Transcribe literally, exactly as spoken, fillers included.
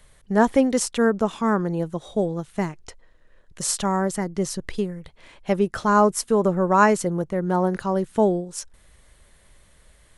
Nothing disturbed the harmony of the whole effect. The stars had disappeared. Heavy clouds filled the horizon with their melancholy folds.